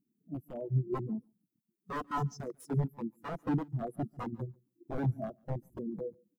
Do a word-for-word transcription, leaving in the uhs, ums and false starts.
die sagen immer, der Mensch hat sieben von fünfhunderttausend Kindern, der ein Herkunftskinder